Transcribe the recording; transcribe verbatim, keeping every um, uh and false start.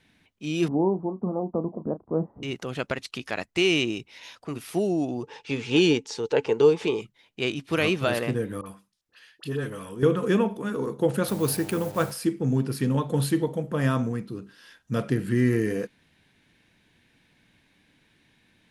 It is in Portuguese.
E vou, vou me tornar um lutador completo pro U F C. Então já pratiquei karatê, kung fu, jiu-jitsu, taekwondo, enfim. E aí por aí Rapaz, vai, que né? legal. Que legal. Eu não, eu não, eu confesso a você que eu não participo muito, assim, não consigo acompanhar muito na T V